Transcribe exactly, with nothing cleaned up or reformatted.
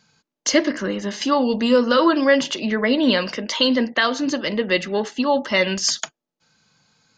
Typically, the fuel will be a low-enriched uranium contained in thousands of individual fuel pins.